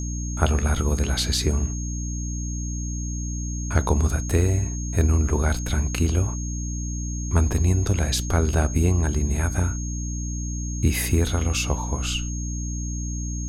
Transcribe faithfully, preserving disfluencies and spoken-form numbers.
a lo largo de la sesión. Acomódate en un lugar tranquilo, manteniendo la espalda bien alineada y cierra los ojos.